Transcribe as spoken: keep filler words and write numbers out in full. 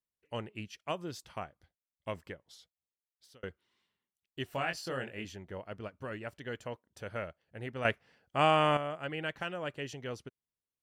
on each other's type of girls. So if I saw an Asian girl, I'd be like, bro, you have to go talk to her. And he'd be like, uh, I mean, I kind of like Asian girls, but